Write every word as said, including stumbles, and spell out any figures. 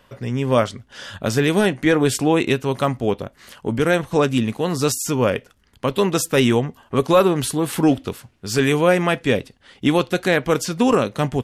неважно. Заливаем первый слой этого компота, убираем в холодильник, он застывает. Потом достаем, выкладываем слой фруктов, заливаем опять. И вот такая процедура компота